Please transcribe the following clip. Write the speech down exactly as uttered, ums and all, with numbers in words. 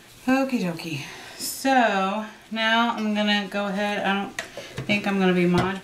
Okie dokie. So now I'm gonna go ahead. I don't think I'm gonna be Mod